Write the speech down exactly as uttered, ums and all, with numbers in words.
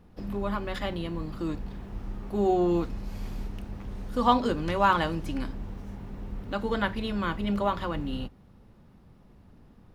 กูก็ทำได้แค่นี้มึงคือกูคือห้องอื่นมันไม่ว่างแล้วจริงๆอะแล้วกูก็นัดพี่นิ่มมาพี่นิ่มก็ว่างแค่วันนี้